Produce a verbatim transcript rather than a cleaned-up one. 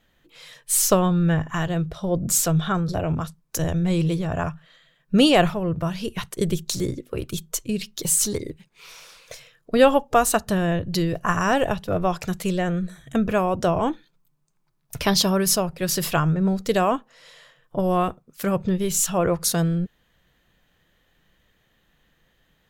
som är en podd som handlar om att eh, möjliggöra mer hållbarhet i ditt liv och i ditt yrkesliv. Och jag hoppas att du är, att du har vaknat till en, en bra dag. Kanske har du saker att se fram emot idag. Och förhoppningsvis har du också en